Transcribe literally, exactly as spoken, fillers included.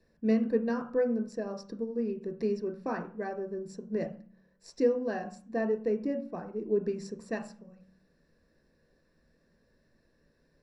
Men could not bring themselves to believe that these would fight rather than submit, still less that if they did fight it would be successfully.